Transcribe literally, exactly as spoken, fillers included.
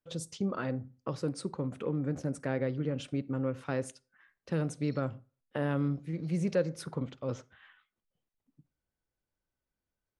deutsches Team ein, auch so in Zukunft, um Vinzenz Geiger, Julian Schmid, Manuel Feist, Terence Weber? Ähm, wie, wie sieht da die Zukunft aus?